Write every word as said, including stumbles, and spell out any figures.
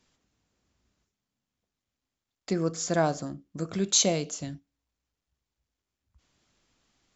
ты вот сразу выключайте